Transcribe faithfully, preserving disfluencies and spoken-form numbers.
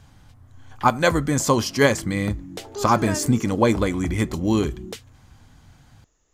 I've never been so stressed, man. So I've been sneaking away lately to hit the wood.